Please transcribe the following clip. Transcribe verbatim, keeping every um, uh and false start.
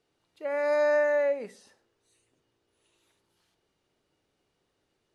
Chase!